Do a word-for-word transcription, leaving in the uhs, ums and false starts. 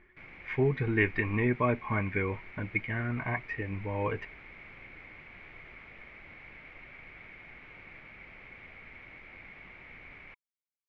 Ford lived in nearby Pineville and began acting while attending